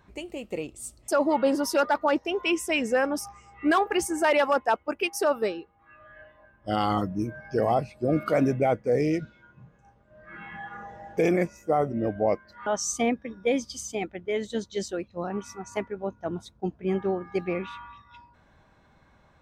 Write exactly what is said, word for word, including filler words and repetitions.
oitenta e três. Seu Rubens, o senhor está com oitenta e seis anos, não precisaria votar. Por que, que o senhor veio? Ah, eu acho que um candidato aí tem necessidade do meu voto. Nós sempre, desde sempre, desde os dezoito anos, nós sempre votamos, cumprindo o dever